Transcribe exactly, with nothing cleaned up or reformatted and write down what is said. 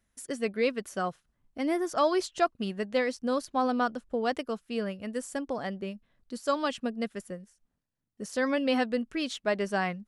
This is the grave itself, and it has always struck me that there is no small amount of poetical feeling in this simple ending to so much magnificence. The sermon may have been preached by design,